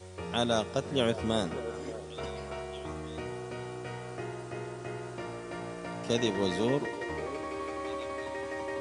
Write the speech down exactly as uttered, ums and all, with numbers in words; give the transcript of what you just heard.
على قتل عثمان. كذب وزور